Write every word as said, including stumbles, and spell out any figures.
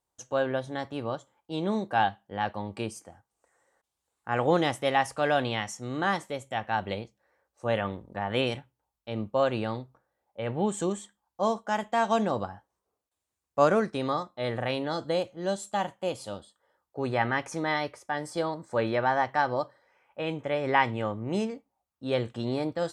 pueblos nativos y nunca la conquista. Algunas de las colonias más destacables fueron Gadir, Emporion, Ebusus o Cartago Nova. Por último, el reino de los Tartesos, cuya máxima expansión fue llevada a cabo entre el año mil y el quinientos